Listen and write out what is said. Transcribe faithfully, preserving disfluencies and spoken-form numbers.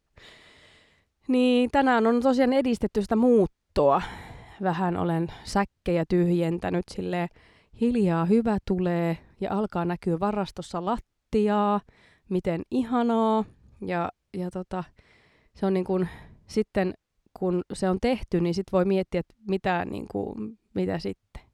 Niin tänään on tosiaan edistetty sitä muuttoa. Vähän olen säkkejä tyhjentänyt silleen hiljaa hyvä tulee ja alkaa näkyä varastossa lattiaa. Miten ihanaa. Ja, ja tota, se on niin kuin, sitten kun se on tehty, niin sit voi miettiä, että mitä, niin kuin, mitä sitten.